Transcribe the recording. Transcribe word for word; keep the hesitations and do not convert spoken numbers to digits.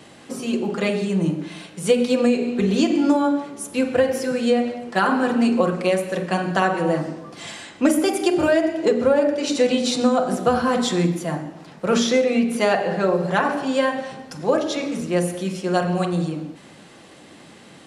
України, з якими плідно співпрацює камерний оркестр Кантабіле. Мистецькі проєкти, проєкти щорічно збагачуються, розширюється географія творчих зв'язків філармонії.